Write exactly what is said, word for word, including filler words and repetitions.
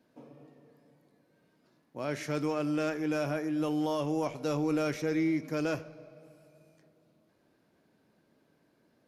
واشهد ان لا اله الا الله وحده لا شريك له